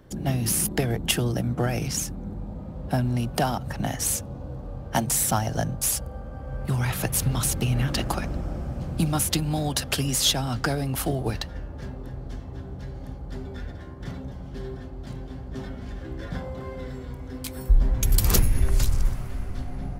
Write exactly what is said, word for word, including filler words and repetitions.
No spiritual embrace. Only darkness and silence. Your efforts must be inadequate. You must do more to please Shah going forward.